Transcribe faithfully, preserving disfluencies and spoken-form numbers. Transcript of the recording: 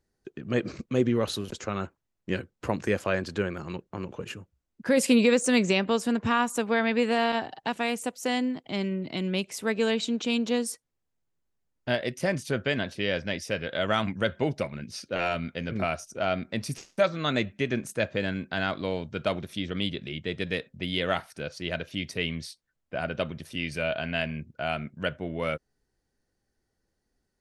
may, maybe Russell's just trying to, you know, prompt the F I A into doing that. I'm not, I'm not quite sure. Chris, can you give us some examples from the past of where maybe the F I A steps in and, and makes regulation changes? Uh, it tends to have been actually, as Nate said, around Red Bull dominance um, in the mm. past. Um, in two thousand nine, they didn't step in and, and outlaw the double diffuser immediately. They did it the year after. So you had a few teams that had a double diffuser, and then um, Red Bull were